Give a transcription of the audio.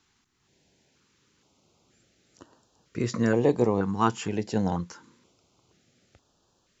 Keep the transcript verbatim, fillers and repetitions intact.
песня аллегровой младший лейтенант